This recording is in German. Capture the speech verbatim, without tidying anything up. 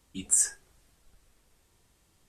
Itz.